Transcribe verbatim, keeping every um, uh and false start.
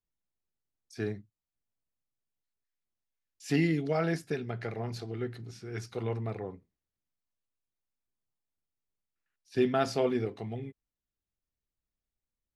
Sí. Sí, igual este, el macarrón se vuelve que pues, es color marrón. Sí, más sólido, como un,